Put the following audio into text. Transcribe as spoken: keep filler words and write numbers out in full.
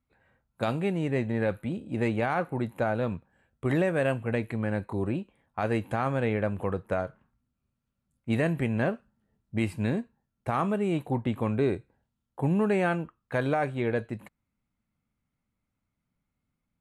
கங்கை நீரை நிரப்பி இதை யார் குடித்தாலும் பிள்ளை வரம் கிடைக்கும் என கூறி அதை தாமரையிடம் கொடுத்தார். இதன் பின்னர் விஷ்ணு தாமரையை கூட்டிக் கொண்டு குன்னுடையான் கல்லாகிய இடத்திற்கு